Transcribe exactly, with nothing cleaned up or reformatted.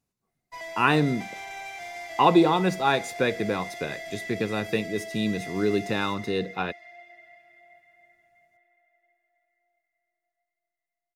I'm I'll be honest, I expect a bounce back just because I think this team is really talented. I